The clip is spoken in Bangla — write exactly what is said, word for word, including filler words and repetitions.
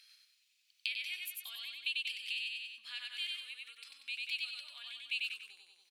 এথেন্স অলিম্পিক থেকে ভারতের হয়ে প্রথম ব্যক্তিগত অলিম্পিক রূপো।